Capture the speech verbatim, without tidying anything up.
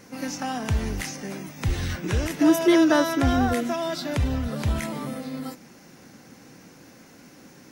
मुस्लिम girls में हिंदी।